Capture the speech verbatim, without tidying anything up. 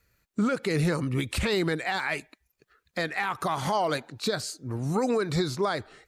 Look at him, became an, an alcoholic, just ruined his life.